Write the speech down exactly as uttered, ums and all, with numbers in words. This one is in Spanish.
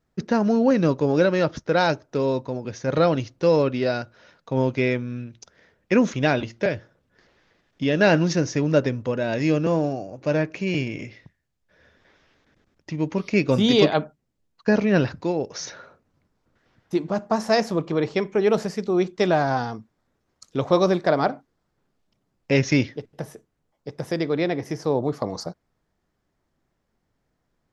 Estaba muy bueno, como que era medio abstracto, como que cerraba una historia, como que mm, era un final, ¿viste? Y a nada anuncian segunda temporada. Digo, no, ¿para qué? Tipo, ¿por qué? Con, Sí, tipo, a- ¿por qué arruinan las cosas? sí, pa- pasa eso, porque por ejemplo, yo no sé si tuviste la, los Juegos del Calamar, Eh, sí. esta, se- esta serie coreana que se hizo muy famosa.